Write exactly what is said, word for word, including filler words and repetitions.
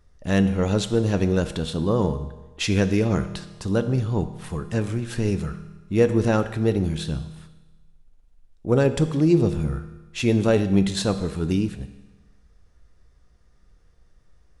And her husband having left us alone, she had the art to let me hope for every favor, yet without committing herself. When I took leave of her, she invited me to supper for the evening.